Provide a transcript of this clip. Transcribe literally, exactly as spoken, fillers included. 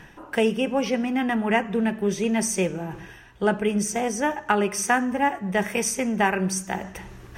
caigué bojament enamorat d'una cosina seva, la princesa Alexandra de Hessen-Darmstadt.